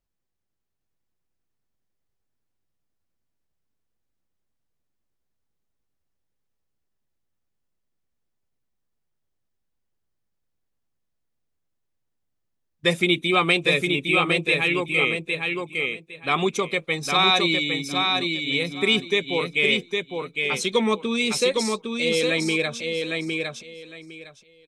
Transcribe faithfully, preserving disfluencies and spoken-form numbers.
Definitivamente, definitivamente, definitivamente es algo que, es algo que da mucho que pensar, mucho que pensar y, y, y es triste porque, es triste porque así como tú dices, así como tú dices, eh, la inmigración, eh, la inmigración, eh, la inmigración